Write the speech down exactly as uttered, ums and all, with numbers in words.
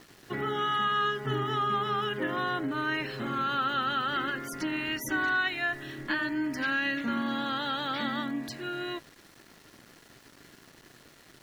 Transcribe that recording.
Lord, my heart's desire, and I long to